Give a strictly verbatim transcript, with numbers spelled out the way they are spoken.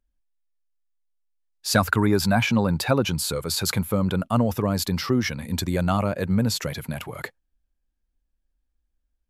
South Korea's National Intelligence Service has confirmed an unauthorized intrusion into the Anara administrative network.